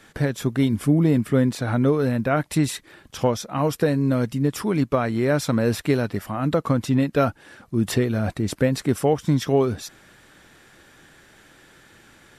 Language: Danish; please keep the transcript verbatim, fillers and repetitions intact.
Patogen fugleinfluenza har nået Antarktis, trods afstanden og de naturlige barrierer, som adskiller det fra andre kontinenter, udtaler det spanske forskningsråd.